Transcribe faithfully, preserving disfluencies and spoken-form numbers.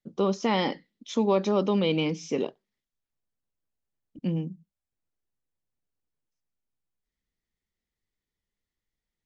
都现在出国之后都没联系了。嗯。